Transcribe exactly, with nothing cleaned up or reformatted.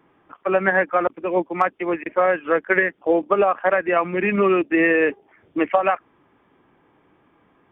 خپل نه کاله په دغه حکومت کې وظیفه اجرا کړې خو بل اخره د امرینو د مثال